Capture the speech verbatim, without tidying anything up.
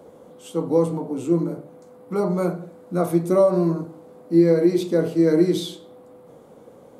στον κόσμο που ζούμε. Βλέπουμε να φυτρώνουν ιερείς και αρχιερείς